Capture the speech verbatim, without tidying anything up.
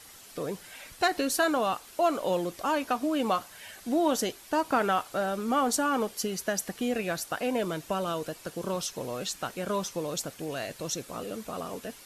Täytyy sanoa, on ollut aika huima vuosi takana. Mä oon saanut siis tästä kirjasta enemmän palautetta kuin rosvoloista, ja rosvoloista tulee tosi paljon palautetta.